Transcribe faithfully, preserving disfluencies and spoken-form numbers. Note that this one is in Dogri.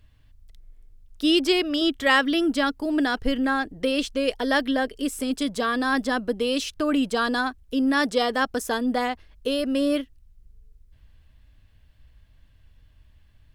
की जे मी ट्रैवलिंग जां घुम्मना फिरना देश दे अलग अलग हिस्सें च जाना जां बदेश धोड़ी जाना इन्ना जैदा पसंद ऐ एह् मेर